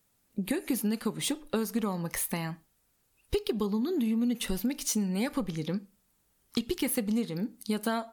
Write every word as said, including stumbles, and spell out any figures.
Gökyüzüne kavuşup özgür olmak isteyen. Peki balonun düğümünü çözmek için ne yapabilirim? İpi kesebilirim ya da